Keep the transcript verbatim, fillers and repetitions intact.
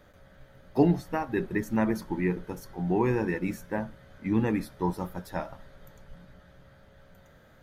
Consta de tres naves cubiertas con bóveda de arista y una vistosa fachada.